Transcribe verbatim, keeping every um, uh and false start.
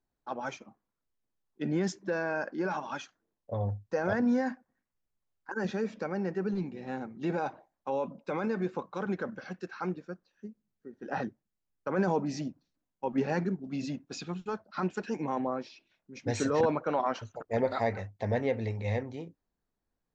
يلعب عشرة، انيستا يلعب عشرة، اه صح. تمانية. انا شايف تمانية ده بلينجهام. ليه بقى؟ هو تمانية بيفكرني كان بحته حمدي فتحي في, في الاهلي. تمانية هو بيزيد، هو بيهاجم وبيزيد، بس في نفس الوقت حمدي فتحي ما مش مش مش بس اللي هو تم... مكانه عشرة. بس هفهمك لا. حاجة، تمانية بلينجهام دي